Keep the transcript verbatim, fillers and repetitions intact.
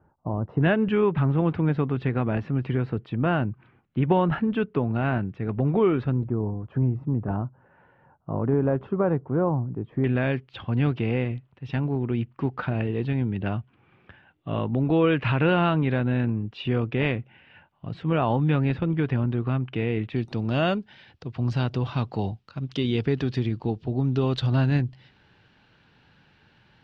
어, 지난주 방송을 통해서도 제가 말씀을 드렸었지만 이번 한 주 동안 제가 몽골 선교 중에 있습니다. 어, 월요일 날 출발했고요. 이제 주일 날 저녁에 다시 한국으로 입국할 예정입니다. 어, 몽골 다르항이라는 지역에 어, 스물아홉 명의 선교 대원들과 함께 일주일 동안 또 봉사도 하고 함께 예배도 드리고 복음도 전하는